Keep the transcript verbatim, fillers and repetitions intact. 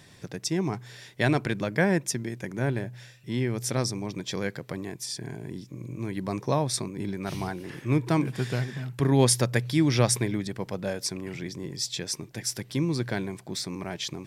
эта тема, и она предлагает тебе и так далее. И вот сразу можно человека понять, ну, ебан Клаус он или нормальный. Ну, там это так, да. Просто такие ужасные люди попадаются мне в жизни, если честно. Так, с таким музыкальным вкусом мрачным.